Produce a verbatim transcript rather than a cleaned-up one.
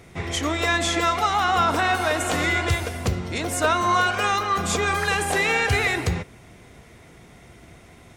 Şu yaşama hevesinin, insanların cümlesinin